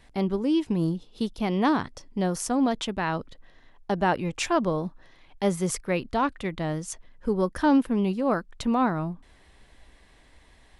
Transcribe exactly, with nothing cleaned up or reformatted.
And believe me, he cannot know so much about, about your trouble as this great doctor does, who will come from New York tomorrow.